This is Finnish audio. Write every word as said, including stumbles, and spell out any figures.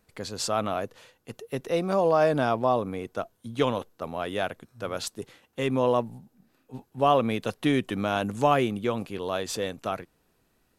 ehkä se sana, että et, et ei me olla enää valmiita jonottamaan järkyttävästi, ei me olla valmiita tyytymään vain jonkinlaiseen tar-